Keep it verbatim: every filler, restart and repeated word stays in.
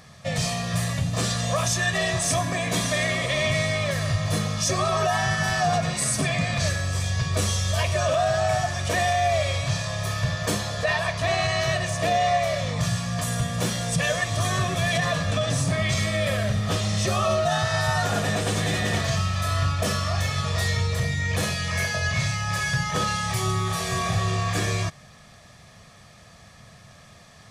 Rushing in so many fear. True love is sweet, like a hurricane that I can't escape, tearing through the atmosphere. True love is sweet.